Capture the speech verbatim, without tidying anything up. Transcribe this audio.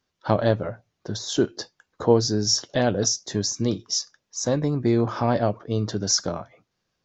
However, the suit causes Alice to sneeze, sending Bill high up into the sky.